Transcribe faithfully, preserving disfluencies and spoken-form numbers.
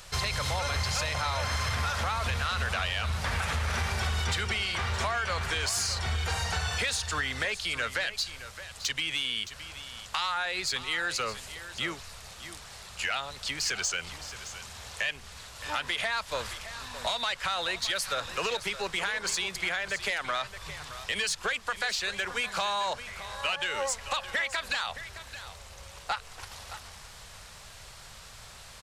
take a moment to say how proud and honored I am to be part of this history-making event, to be the eyes and ears of you, John Q. Citizen. And on behalf of all my colleagues, yes, the, the little people behind the scenes, behind the camera, in this great profession that we call the news. Oh, here he comes now.